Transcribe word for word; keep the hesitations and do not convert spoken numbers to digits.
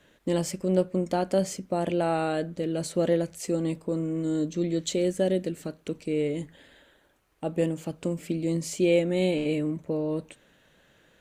Nella seconda puntata si parla della sua relazione con Giulio Cesare, del fatto che abbiano fatto un figlio insieme e un po'